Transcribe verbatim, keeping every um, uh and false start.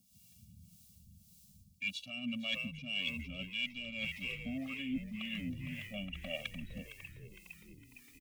It's time to make a change. I did that after forty years of phone calls.